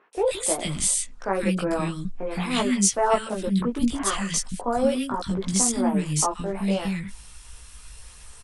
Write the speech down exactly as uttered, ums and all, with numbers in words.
What's this? cried the girl, and her hands fell from the pretty task of coiling up the sunrays of her hair.